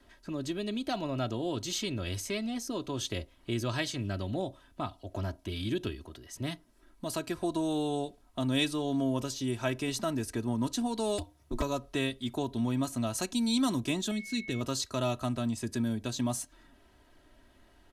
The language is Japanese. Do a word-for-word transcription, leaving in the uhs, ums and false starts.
その自分で見たものなどを自身の エスエヌエス を通して映像配信などもまあ行っているということですね。まあ、先ほどあの映像も私拝見したんですけども、後ほど伺っていこうと思いますが、先に今の現状について私から簡単に説明をいたします。